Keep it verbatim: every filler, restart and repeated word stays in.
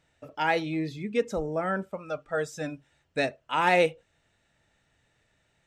I use, you get to learn from the person that I